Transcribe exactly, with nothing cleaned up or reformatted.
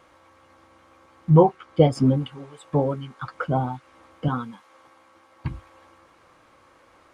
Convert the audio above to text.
Mope Desmond was born in Accra, Ghana.